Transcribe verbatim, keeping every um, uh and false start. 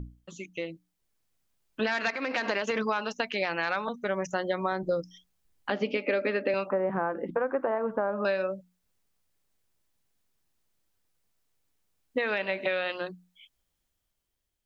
Así que la verdad que me encantaría seguir jugando hasta que ganáramos, pero me están llamando. Así que creo que te tengo que dejar. Espero que te haya gustado el juego. Qué bueno, qué bueno.